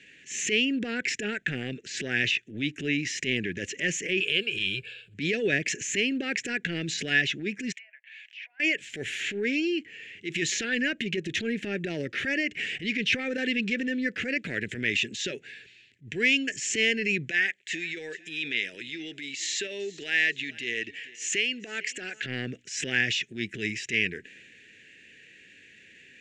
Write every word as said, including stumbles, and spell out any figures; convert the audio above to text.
sanebox.com slash weekly standard. That's S A N E B O X, sanebox.com slash weekly standard. Try it for free. If you sign up, you get the twenty-five dollars credit, and you can try without even giving them your credit card information. So bring sanity back to your email. You will be so glad you did. sanebox.com slash weekly standard.